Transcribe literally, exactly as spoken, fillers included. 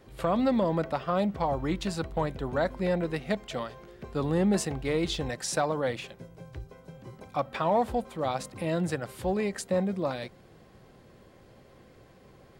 From the moment the hind paw reaches a point directly under the hip joint, the limb is engaged in acceleration. A powerful thrust ends in a fully extended leg,